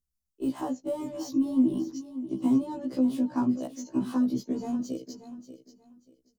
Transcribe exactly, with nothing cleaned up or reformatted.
It has various meanings depending on the cultural context and how it is presented.